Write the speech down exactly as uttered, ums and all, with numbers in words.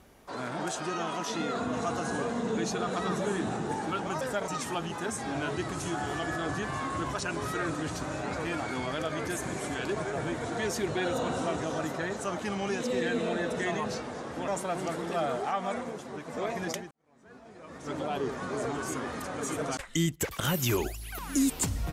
باش ندير غاشي خطا زوين باش ندير خطا زوين ما تختار تزيد في لا فيتاس لان ديك كنتي لا فيتاس ديال ما يبقاش عندك فران باش كاين غير لا فيتاس كتمشي عليك بيان سور باين تبارك الله الكافاري كاين صافي كاين الموليات كاين الموليات كاينين وراس راه تبارك الله عامر ايت راديو ايت